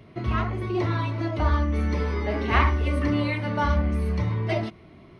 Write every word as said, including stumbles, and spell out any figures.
The cat is behind the box. The cat is near the box.